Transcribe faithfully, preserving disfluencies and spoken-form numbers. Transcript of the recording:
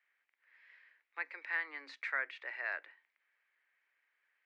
My companions trudged ahead.